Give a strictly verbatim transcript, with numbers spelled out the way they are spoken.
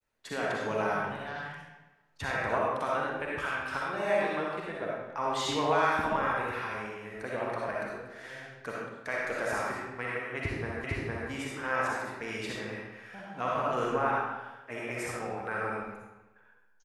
ชื่ออาจจะโบราณใช่แต่ว่าตอนนั้นเป็นพันธุ์ครั้งแรกเลยมั้งที่เป็นแบบเอาชิวาว่าเข้ามาในไทยก็ย้อนกลับไปเกือบเกือบใกล้เกือบจะสามสิบไม่ไม่ถึงนั้นไม่ถึงนั้นยี่สิบห้าสามสิบปีใช่ไหมแล้วเผอิญว่าไอ้ไอ้สมองนั้น